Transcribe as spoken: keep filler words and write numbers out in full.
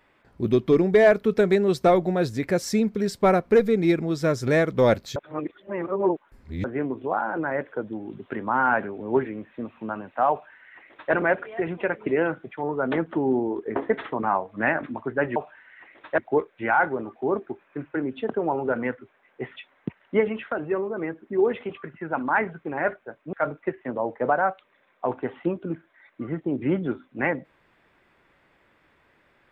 O doutor Humberto também nos dá algumas dicas simples para prevenirmos as Lerdort. Fazíamos lá na época do, do primário, hoje ensino fundamental, era uma época que a gente era criança, tinha um alongamento excepcional, né? Uma quantidade de água no corpo que nos permitia ter um alongamento e a gente fazia alongamento. E hoje que a gente precisa mais do que na época, não acaba esquecendo algo que é barato, algo que é simples. Existem vídeos, né?